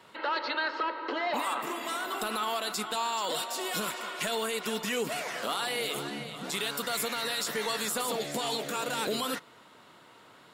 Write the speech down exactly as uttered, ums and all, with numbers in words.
Nessa porra. Tá na hora de dar aula. É o rei do drill. Aê, direto da Zona Leste, pegou a visão. São Paulo, caralho. O mano